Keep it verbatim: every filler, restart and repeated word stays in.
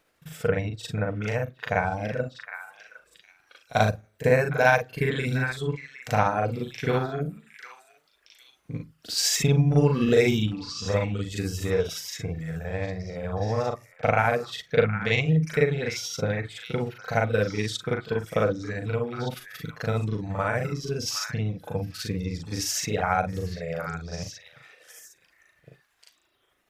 frente na minha cara até dar aquele resultado que eu simulei, vamos dizer assim, né? É uma prática bem interessante que eu, cada vez que eu estou fazendo, eu vou ficando mais assim, como se diz, viciado nela, né?